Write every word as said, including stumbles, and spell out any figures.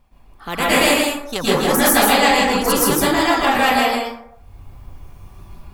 அடடே, என் புருஷன் சமையல் அறைக்கு போய் சுத்தமெல்லாம் பண்றானே.